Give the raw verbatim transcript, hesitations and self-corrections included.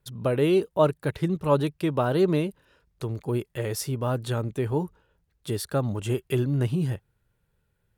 इस बड़े और कठिन प्रोजेक्ट के बारे में तुम कोई ऐसी बात जानते हो जिसका मुझे इल्म नहीं है?